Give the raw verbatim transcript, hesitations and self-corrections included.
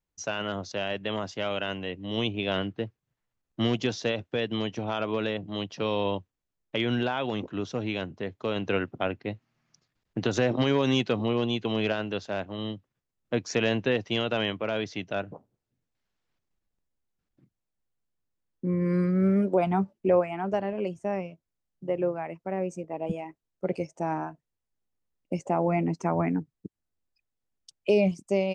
Sanas, o sea, es demasiado grande, es muy gigante. Mucho césped, muchos árboles, mucho... Hay un lago incluso gigantesco dentro del parque. Entonces es muy bonito, es muy bonito, muy grande, o sea, es un excelente destino también para visitar. Mm, bueno, lo voy a anotar a la lista de, de lugares para visitar allá, porque está, está bueno, está bueno. Este,